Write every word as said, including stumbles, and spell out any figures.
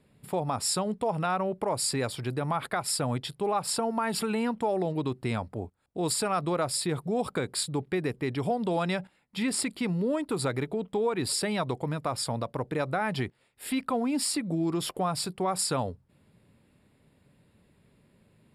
Formação tornaram o processo de demarcação e titulação mais lento ao longo do tempo. O senador Assir Gurkacs, do P D T de Rondônia, disse que muitos agricultores, sem a documentação da propriedade, ficam inseguros com a situação.